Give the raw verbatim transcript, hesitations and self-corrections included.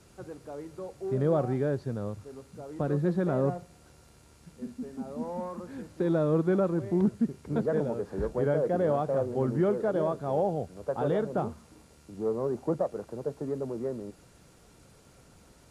Del Cabildo, tiene barriga de senador. De parece senador. El senador... Senador de la República. Ella como que se dio cuenta. Mira el Carevaca, volvió el Carevaca, ojo, no alerta. Y yo, no, disculpa, pero es que no te estoy viendo muy bien, me dice.